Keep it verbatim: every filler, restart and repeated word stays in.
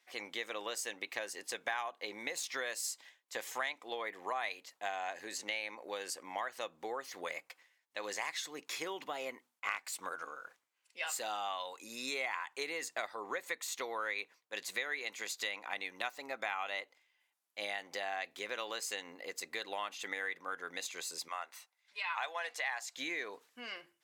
and give it a listen because it's about a mistress to Frank Lloyd Wright, uh, whose name was Martha Borthwick, that was actually killed by an axe murderer. Yep. So, yeah, it is a horrific story, but it's very interesting. I knew nothing about it, and uh, give it a listen. It's a good launch to Married Murder Mistresses Month. Yeah. I wanted to ask you, hmm.